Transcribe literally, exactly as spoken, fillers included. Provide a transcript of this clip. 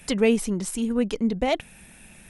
racing to see who would get into bed